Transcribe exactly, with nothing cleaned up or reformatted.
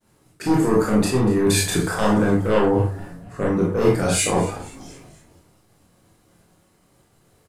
People continued to come and go from the baker's shop.